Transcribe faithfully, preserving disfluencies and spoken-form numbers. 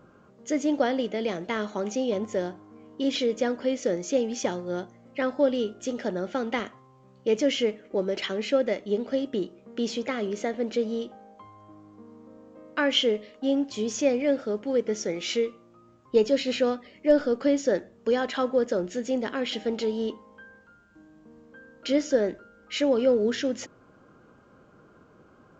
资金管理的两大黄金原则，一是将亏损限于小额，让获利尽可能放大，也就是我们常说的盈亏比必须大于三分之一。二是应局限任何部位的损失，也就是说，任何亏损不要超过总资金的二十分之一。止损是我用无数次